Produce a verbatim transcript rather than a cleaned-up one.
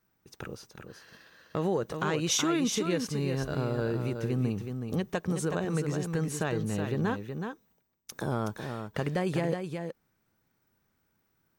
Просто. просто. Вот. Вот. А еще а интересный еще э, вид вины, вид вины. Это так называемая экзистенциальная вина, вина, когда, когда я... я